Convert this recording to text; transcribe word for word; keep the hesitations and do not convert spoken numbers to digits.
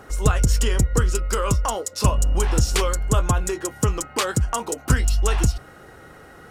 Light skin brings the girls on. Talk with the slur like my nigga from the Burg. I'm gon' preach like it's